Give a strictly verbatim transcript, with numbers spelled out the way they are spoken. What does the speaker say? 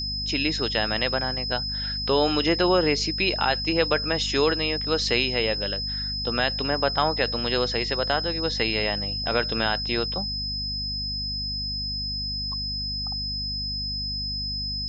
Chilli सोचा है मैंने बनाने का। तो मुझे तो वो रेसिपी आती है, बट मैं श्योर नहीं हूँ कि वो सही है या गलत। तो मैं तुम्हें बताऊँ क्या, तुम मुझे वो सही से बता दो कि वो सही है या नहीं, अगर तुम्हें आती हो तो।